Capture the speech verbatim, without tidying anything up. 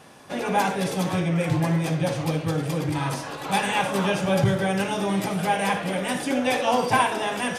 Think about this, I'm thinking maybe one of them Dutch Boy Birds would be nice. About to ask for a Dutch Boy Bird, and another one comes right after it. And that's soon there's the whole title of that.